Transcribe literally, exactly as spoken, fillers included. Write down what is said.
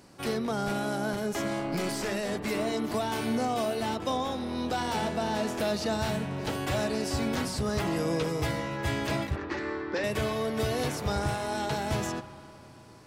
¿Qué más? No sé bien cuándo la bomba va a estallar. Parece un sueño, pero no es más.